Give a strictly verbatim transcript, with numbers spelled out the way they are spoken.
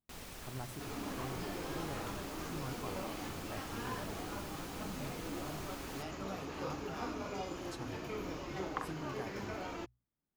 คำละสิบก็ได้เลยที่น้อยกว่าแต่ที่และด้วยใช่ซึ่งมันกลายเป็น